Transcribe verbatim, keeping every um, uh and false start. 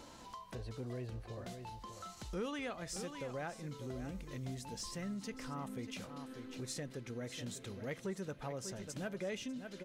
There's a good reason for it. Earlier I set the route in BlueLink and used the Send to Car feature, which sent the directions directly to the Palisades navigation